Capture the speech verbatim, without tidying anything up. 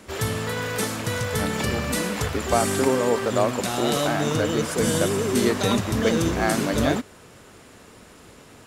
ពីបានជ្រុលរហូតដល់កំពូលអាងដែលយើងឃើញទឹកវាចេញពីពេញអាងមិញណា